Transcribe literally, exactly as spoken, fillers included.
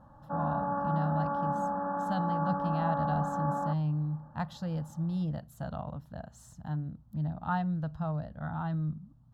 fall, you know, like he's suddenly looking out at us and saying, actually, it's me that said all of this. And, you know, I'm the poet, or I'm